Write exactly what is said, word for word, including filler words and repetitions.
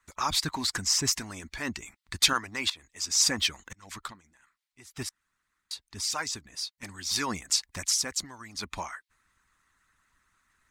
With obstacles consistently impending, determination is essential in overcoming them. It's this decisiveness and resilience that sets Marines apart.